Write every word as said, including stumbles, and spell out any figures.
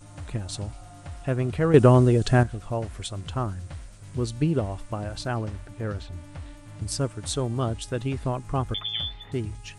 castle, having carried on the attack of Hull for some time, was beat off by a sally of the garrison, and suffered so much that he thought proper to siege.